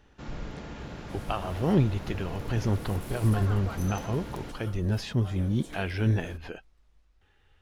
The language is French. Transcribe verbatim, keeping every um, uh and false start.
Auparavant, il était le représentant permanent du Maroc auprès des Nations unies à Genève.